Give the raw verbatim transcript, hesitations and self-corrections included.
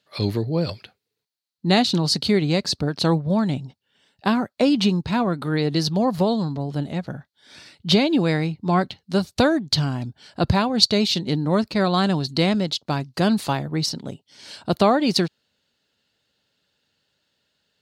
overwhelmed. National security experts are warning. Our aging power grid is more vulnerable than ever. January marked the third time a power station in North Carolina was damaged by gunfire recently. Authorities are